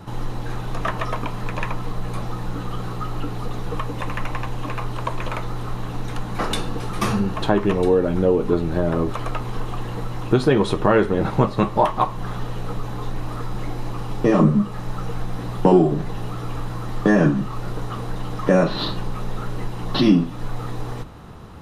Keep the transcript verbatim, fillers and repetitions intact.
I'm typing a word I know it doesn't have. This thing will surprise me once in a while. M O N S T